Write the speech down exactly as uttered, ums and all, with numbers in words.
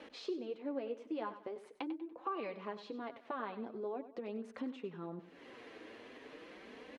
she made her way to the office and inquired how she might find Lord Thring's country home.